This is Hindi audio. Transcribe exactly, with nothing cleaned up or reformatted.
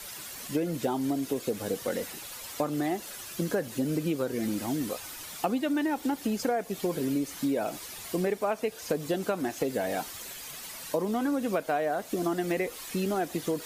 जो इन जामवंतों से भरे पड़े हैं और मैं इनका जिंदगी भर ऋणी रहूँगा। अभी जब मैंने अपना तीसरा एपिसोड रिलीज़ किया तो मेरे पास एक सज्जन का मैसेज आया और उन्होंने मुझे बताया कि उन्होंने मेरे तीनों एपिसोड